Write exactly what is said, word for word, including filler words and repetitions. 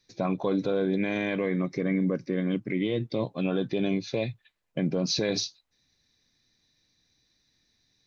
están cortos de dinero y no quieren invertir en el proyecto o no le tienen fe. Entonces,